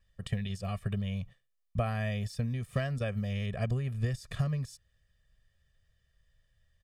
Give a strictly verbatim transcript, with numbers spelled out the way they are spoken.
opportunities offered to me by some new friends I've made. I believe this coming